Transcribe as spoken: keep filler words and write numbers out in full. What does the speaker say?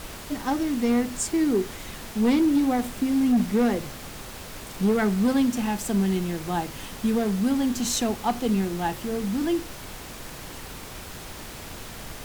other there too. When you are feeling good, you are willing to have someone in your life. You are willing to show up in your life. You are willing